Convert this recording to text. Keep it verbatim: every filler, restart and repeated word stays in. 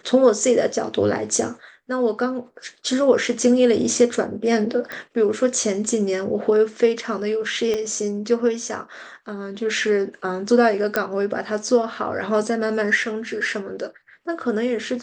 从我自己的角度来讲，那我刚其实我是经历了一些转变的。比如说前几年我会非常的有事业心，就会想嗯、呃，就是嗯、呃做到一个岗位把它做好，然后再慢慢升职什么的。那可能也是